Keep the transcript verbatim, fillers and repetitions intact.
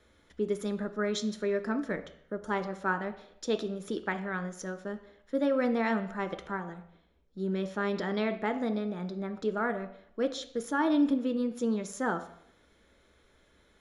"Be the same preparations for your comfort," replied her father, taking a seat by her on the sofa, for they were in their own private parlour. "You may find unaired bed linen and an empty larder, which, beside inconveniencing yourself,